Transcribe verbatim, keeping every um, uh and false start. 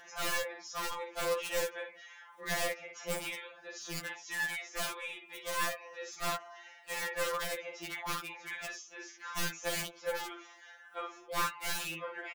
time and song and fellowship, and we're going to continue the sermon series that we began this month, and uh, we're going to continue working through this, this concept of, of one name under